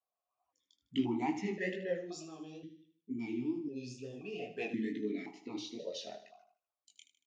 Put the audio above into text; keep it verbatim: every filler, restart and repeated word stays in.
دولت بدون روزنامه و یا روزنامه بدون دولت داشته باشد.